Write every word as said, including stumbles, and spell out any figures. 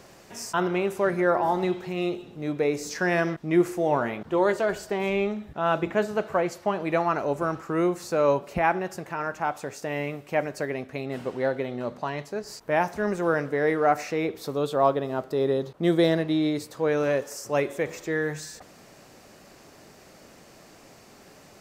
On the main floor here, all new paint, new base trim, new flooring. Doors are staying. Uh, because of the price point, we don't want to over improve, so cabinets and countertops are staying. Cabinets are getting painted, but we are getting new appliances. Bathrooms were in very rough shape, so those are all getting updated. New vanities, toilets, light fixtures.